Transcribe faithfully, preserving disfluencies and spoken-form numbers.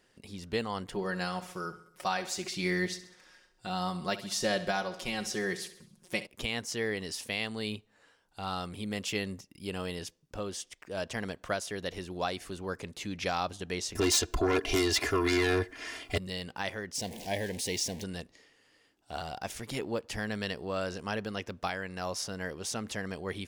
He's been on tour now for five, six years. Um, like you said, battled cancer, his fa- cancer in his family. Um, he mentioned, you know, in his post-tournament uh, presser that his wife was working two jobs to basically support his career. And then I heard some, I heard him say something that uh, I forget what tournament it was. It might have been like the Byron Nelson, or it was some tournament where he